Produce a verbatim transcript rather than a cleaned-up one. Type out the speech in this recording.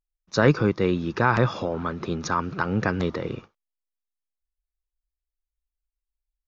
仔佢哋而家喺何文田站等緊你哋